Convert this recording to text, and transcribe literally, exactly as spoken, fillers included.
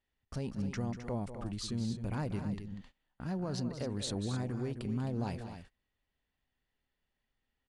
Clayton dropped off pretty soon, but I didn't. I wasn't ever so wide awake in my life.